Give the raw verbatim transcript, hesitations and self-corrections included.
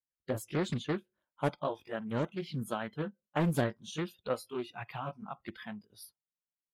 Das Kirchenschiff hat auf der nördlichen Seite ein Seitenschiff, das durch Arkaden abgetrennt ist.